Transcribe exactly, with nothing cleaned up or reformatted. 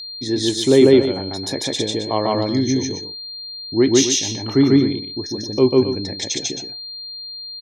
Cheese's flavor and texture are unusual, rich and creamy with an open texture.